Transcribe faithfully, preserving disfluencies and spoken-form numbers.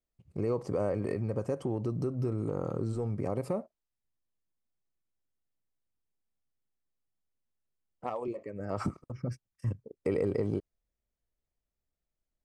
اللي هو بتبقى ال- النباتات وضد ضد ال- الزومبي، عارفها؟ هقول لك انا. ال ال ال